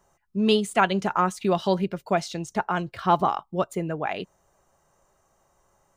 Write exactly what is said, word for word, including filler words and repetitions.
me starting to ask you a whole heap of questions to uncover what's in the way.